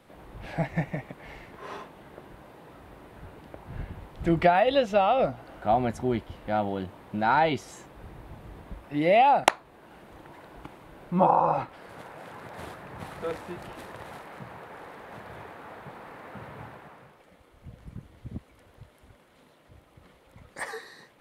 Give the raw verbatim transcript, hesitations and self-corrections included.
Du geile Sau. Komm jetzt ruhig, jawohl. Nice. Yeah. Ma. Das ist dick.